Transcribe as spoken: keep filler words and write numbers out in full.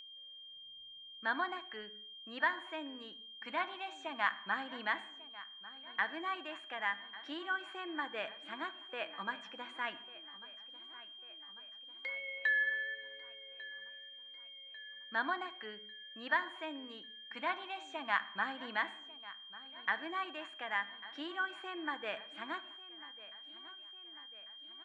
まもなくにばん線に下り列車が参ります。危ないですから黄色い線まで下がってお待ちください。まもなくにばん線に下り列車が参ります。危ないですから黄色い線まで下がって